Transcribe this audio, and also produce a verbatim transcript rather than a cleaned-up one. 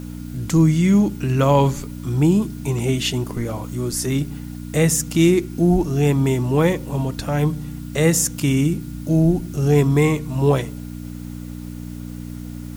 Do you love me in Haitian Creole? You will say, est-ce que ou reme moi? One more time. Est-ce que ou reme moi?